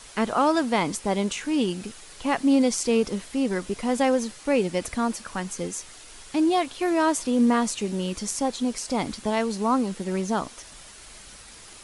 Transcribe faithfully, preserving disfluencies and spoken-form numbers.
At all events, that intrigue kept me in a state of fever because I was afraid of its consequences, and yet curiosity mastered me to such an extent that I was longing for the result.